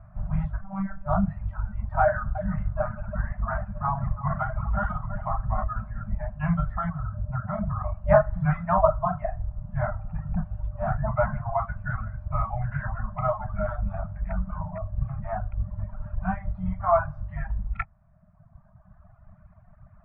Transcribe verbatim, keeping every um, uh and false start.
We just didn't want your guns at each other the entire series. That's been a very aggressive problem. Going back to the trailer that we talked about earlier, the end of the trailer, their guns are up. Yep, because we didn't know about the fun yet. Yeah. Yeah. If you go back and watch the trailer, it's the only video we ever put out like that, and that's the guns are all up. Yeah. Now, do you guys get